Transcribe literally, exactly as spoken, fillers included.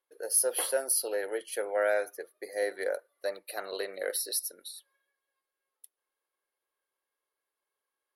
with a substantially richer variety of behavior than can linear systems.